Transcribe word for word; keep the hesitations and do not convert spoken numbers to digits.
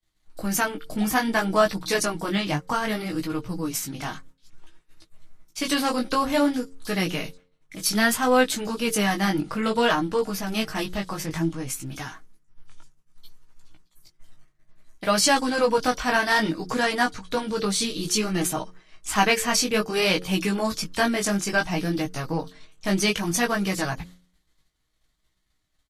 공산, 공산당과 독재 정권을 약화하려는 의도로 보고 있습니다. 시 주석은 또 회원국들에게 지난 사월 중국이 제안한 글로벌 안보 구상에 가입할 것을 당부했습니다. 러시아군으로부터 탈환한 우크라이나 북동부 도시 이지움에서 사백사십여 구의 대규모 집단 매장지가 발견됐다고 현지 경찰 관계자가 밝혔습니다.